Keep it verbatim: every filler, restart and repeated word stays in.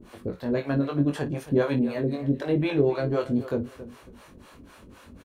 करते हैं। लाइक मैंने तो अभी कुछ अचीव किया भी नहीं है, लेकिन जितने भी लोग हैं जो अचीव कर